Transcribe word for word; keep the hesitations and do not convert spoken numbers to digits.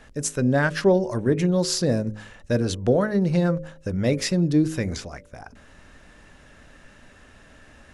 It's the natural, original sin that is born in him that makes him do things like that.